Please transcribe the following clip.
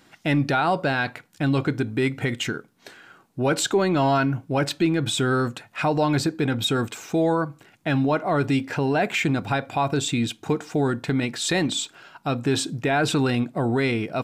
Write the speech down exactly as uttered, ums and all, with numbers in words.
and dial back and look at the big picture. What's going on? What's being observed? How long has it been observed for? And what are the collection of hypotheses put forward to make sense of this dazzling array of